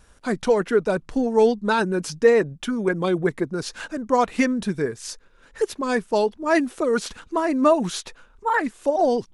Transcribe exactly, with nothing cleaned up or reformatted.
I tortured that poor old man that's dead, too, in my wickedness, and brought him to this. It's my fault, mine first, mine most, my fault.